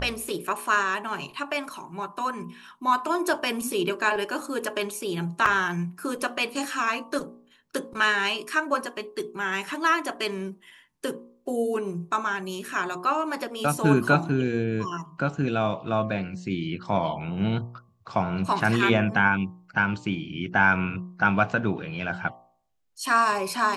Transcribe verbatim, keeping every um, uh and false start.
เป็นสีฟ้าฟ้าหน่อยถ้าเป็นของมอต้นมอต้นจะเป็นสีเดียวกันเลยก็คือจะเป็นสีน้ำตาลคือจะเป็นคล้ายๆตึกตึกไม้ข้างบนจะเป็นตึกไม้ข้างล่างจะเป็นตึกปูนประมาณนี้ค่ะแล้วก็มันจะมีโซก็คือนของก็คือเด็กอ่าก็คือเราเราแบ่งสีของของชั้นเรีของชั้น ยนตามตามสีตามตามวัสดุอย่างนี้แหละครับใช่ใช่